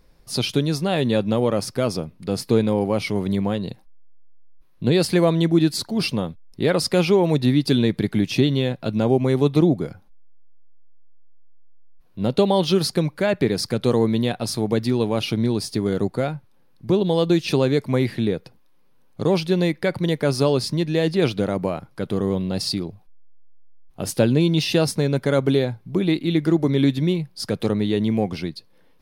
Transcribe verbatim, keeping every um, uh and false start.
что не знаю ни одного рассказа, достойного вашего внимания. Но если вам не будет скучно, я расскажу вам удивительные приключения одного моего друга. На том алжирском капере, с которого меня освободила ваша милостивая рука, был молодой человек моих лет, рожденный, как мне казалось, не для одежды раба, которую он носил. Остальные несчастные на корабле были или грубыми людьми, с которыми я не мог жить,